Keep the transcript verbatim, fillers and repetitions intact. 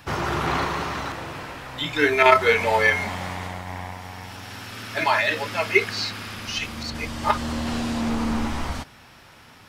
Igelnagelneuem M A L unterwegs. Schickes Ding, ne?